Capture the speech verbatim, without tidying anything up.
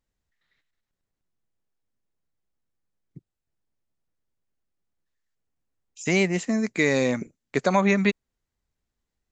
Sí, dicen de que, que estamos bien